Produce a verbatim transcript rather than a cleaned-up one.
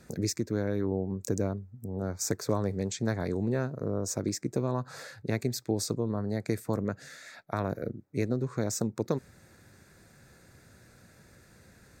vyskytuje aj u, teda v sexuálnych menšinách, aj u mňa sa vyskytovala nejakým spôsobom a v nejakej forme. Ale jednoducho ja som potom